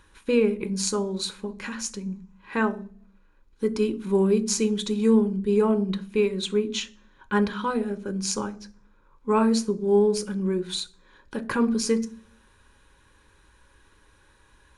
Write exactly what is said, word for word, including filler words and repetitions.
fear in souls forecasting hell. The deep void seems to yawn beyond fear's reach, and higher than sight rise the walls and roofs that compass it.